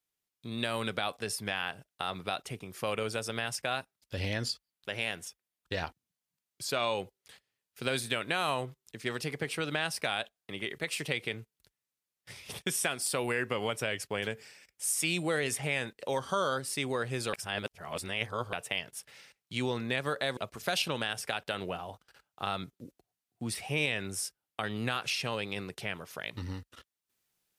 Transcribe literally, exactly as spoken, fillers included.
known about this, Matt, um, about taking photos as a mascot? The hands? The hands. Yeah. So for those who don't know, if you ever take a picture of the mascot and you get your picture taken, this sounds so weird, but once I explain it, see where his hand or her, see where his or Charles and they, her, her, that's hands. You will never ever, a professional mascot done well, um, whose hands are not showing in the camera frame. Mm-hmm.